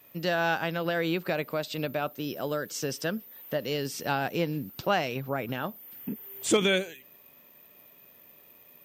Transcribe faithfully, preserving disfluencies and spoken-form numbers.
And, uh, I know, Larry, you've got a question about the alert system that is uh, in play right now. So the